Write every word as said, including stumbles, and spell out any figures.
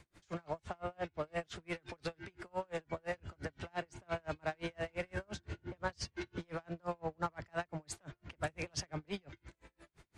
es una gozada el poder subir el Puerto del Pico, el poder contemplar esta maravilla de Gredos, y además llevando una vacada como esta, que parece que la sacan brillo.